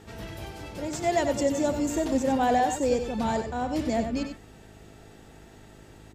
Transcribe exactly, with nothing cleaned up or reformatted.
regional emergency officer Gujranwala Syed कमाल आबिद ने अपनी